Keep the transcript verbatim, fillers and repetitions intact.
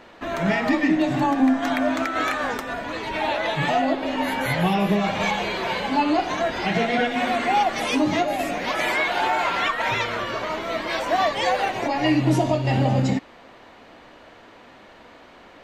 mais Didi def nangu maa ko lan la ata ñu dem lu xew waa léegi ku sa xol def loxo ci